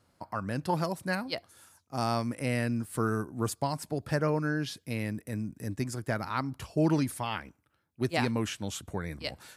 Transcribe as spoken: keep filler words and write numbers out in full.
our mental health now. Yes. Um, and for responsible pet owners and, and, and things like that, I'm totally fine with yeah. the emotional support animal. Yeah.